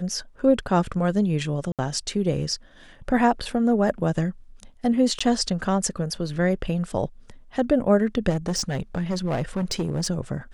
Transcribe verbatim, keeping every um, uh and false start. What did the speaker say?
who had coughed more than usual the last two days, perhaps from the wet weather, and whose chest in consequence was very painful, had been ordered to bed this night by his wife when tea was over.